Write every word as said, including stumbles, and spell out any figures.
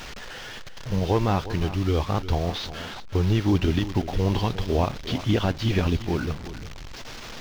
On remarque une douleur intense au niveau de l'hypochondre droit qui irradie vers l'épaule.